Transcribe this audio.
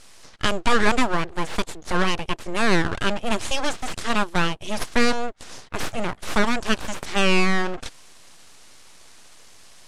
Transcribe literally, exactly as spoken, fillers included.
And Bill Underwood was such a joy to get to know. And, you know, he was this kind of, uh, he's from, a, you know, southern Texas town,